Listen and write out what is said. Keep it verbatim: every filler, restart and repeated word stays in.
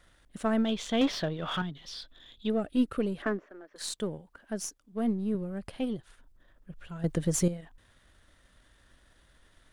If I may say so, your highness, you are equally handsome as a stork as when you were a caliph, replied the vizier.